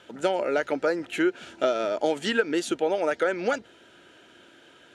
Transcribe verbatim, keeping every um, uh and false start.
dans la campagne que euh, en ville, mais cependant on a quand même moins de